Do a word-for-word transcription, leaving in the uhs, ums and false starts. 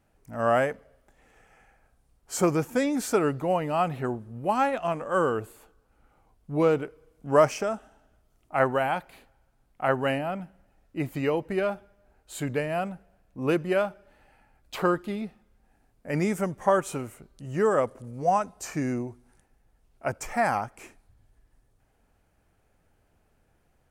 All right? So the things that are going on here, why on earth would Russia, Iraq, Iran, Ethiopia, Sudan, Libya, Turkey, and even parts of Europe want to attack